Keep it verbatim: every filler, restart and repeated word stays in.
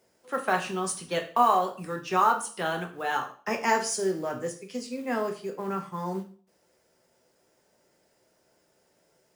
Professionals to get all your jobs done well. I absolutely love this because you know, if you own a home,